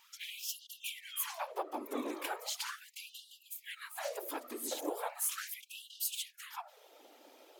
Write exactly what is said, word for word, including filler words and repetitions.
Kann ich Strafe gegen ihn, meiner Seite fragt er sich, woran es lag, wegen ihm psychotherapie.